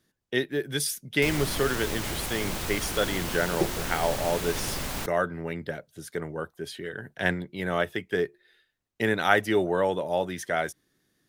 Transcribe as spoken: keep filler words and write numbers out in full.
It, it this game was sort of an interesting case study in general for how all this guard and wing depth is gonna work this year, and, you know, I think that in an ideal world, all these guys